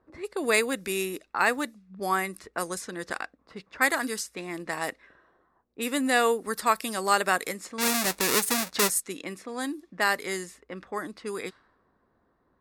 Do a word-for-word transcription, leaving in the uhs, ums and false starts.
Takeaway would be I would want a listener to to try to understand that even though we're talking a lot about insulin, that there isn't just the insulin that is important to a